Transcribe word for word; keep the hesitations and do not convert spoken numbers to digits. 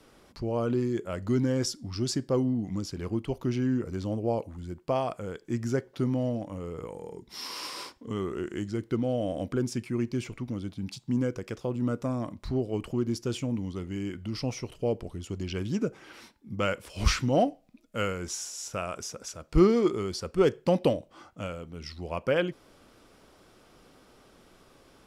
pour aller à Gonesse ou je sais pas où, moi c'est les retours que j'ai eus à des endroits où vous n'êtes pas euh, exactement, euh, euh, exactement en pleine sécurité, surtout quand vous êtes une petite minette à quatre heures du matin pour retrouver des stations dont vous avez deux chances sur trois pour qu'elles soient déjà vides, bah franchement, euh, ça, ça, ça, peut, euh, ça peut être tentant. Euh, bah, je vous rappelle